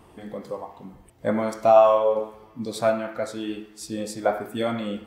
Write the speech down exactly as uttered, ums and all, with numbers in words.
me encuentro más cómodo. Hemos estado dos años casi sin, sin la afición y,